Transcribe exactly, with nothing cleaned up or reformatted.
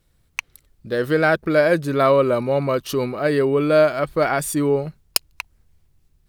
Ɖevi la kple edzilawo le mɔ me tsom eye wolé eƒe asiwo.